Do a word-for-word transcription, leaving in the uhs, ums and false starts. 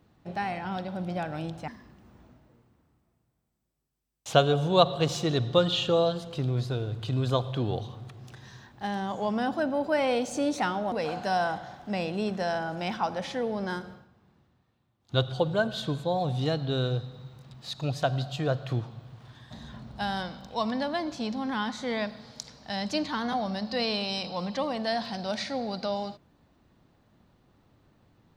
然后就会比较容易讲。Savez-vous apprécier les bonnes choses qui nous, qui nous entourent? 呃，我们会不会欣赏我们的美丽的、美好的事物呢？ Notre problème souvent vient de ce qu'on s'habitue à tout. 呃，我们的问题通常是，呃，经常呢，我们对我们周围的很多事物都